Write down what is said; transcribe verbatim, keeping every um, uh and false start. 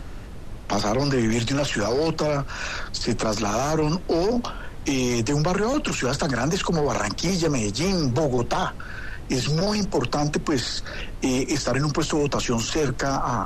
pasaron de vivir de una ciudad a otra, se trasladaron, o eh, de un barrio a otro, ciudades tan grandes como Barranquilla, Medellín, Bogotá. Es muy importante pues eh, estar en un puesto de votación cerca a